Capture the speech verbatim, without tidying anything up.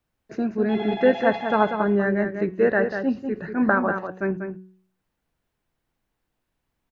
Ажлын хүрээнд мэдээлэл харилцаа холбооны агентлаг дээр ажлын хэсэг дахин байгуулагдсан.